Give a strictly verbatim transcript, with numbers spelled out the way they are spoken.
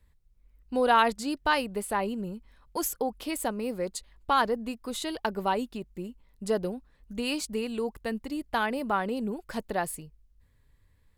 ਮੋਰਾਰਜੀ ਭਾਈ ਦੇਸਾਈ ਨੇ ਉਸ ਔਖੇ ਸਮੇਂ ਵਿੱਚ ਭਾਰਤ ਦੀ ਕੁਸ਼ਲ ਅਗਵਾਈ ਕੀਤੀ, ਜਦੋਂ ਦੇਸ਼ ਦੇ ਲੋਕਤੰਤਰੀ ਤਾਣੇ ਬਾਣੇ ਨੂੰ ਖ਼ਤਰਾ ਸੀ।